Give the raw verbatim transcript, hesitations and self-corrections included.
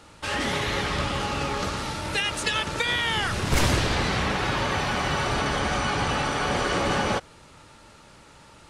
That's not fair!